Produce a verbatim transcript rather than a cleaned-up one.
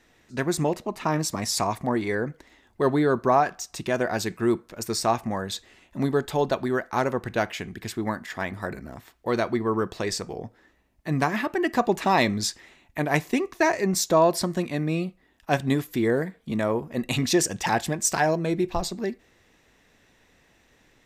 There was multiple times my sophomore year where we were brought together as a group, as the sophomores, and we were told that we were out of a production because we weren't trying hard enough, or that we were replaceable. And that happened a couple times, and I think that installed something in me of new fear, you know, an anxious attachment style maybe, possibly.